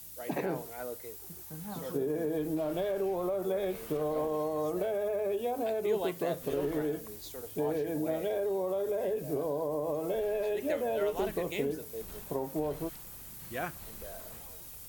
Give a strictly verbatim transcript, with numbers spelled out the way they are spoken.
right now when I look at sort of, I feel like that middle ground is sort of washing away. And, uh, I think there, there are a lot of good games that they've been. Yeah. And, uh,